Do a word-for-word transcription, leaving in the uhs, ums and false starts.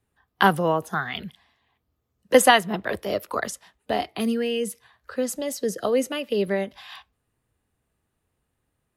of all time. Besides my birthday, of course. But anyways, Christmas was always my favorite.